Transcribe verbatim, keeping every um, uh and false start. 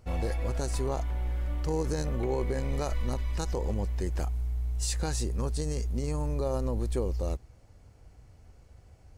ので、私は当然合弁がなったと思っていた。しかし後に日本側の部長と会って